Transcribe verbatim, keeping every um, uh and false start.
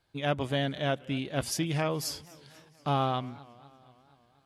Abilvan at the F C House. Um,